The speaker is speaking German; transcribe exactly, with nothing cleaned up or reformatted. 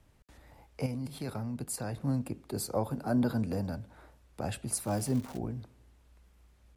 Ähnliche Rangbezeichnungen gibt es auch in anderen Ländern, beispielsweise in Polen.